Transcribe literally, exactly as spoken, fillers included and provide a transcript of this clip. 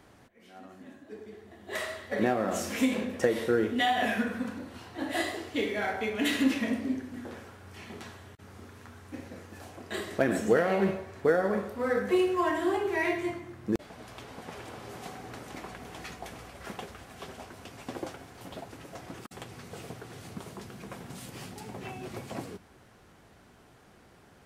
Not on yet. Now we're on. Take three. No. Here you are, P one hundred. Wait a minute, where are we? Where are we? We're P one hundred.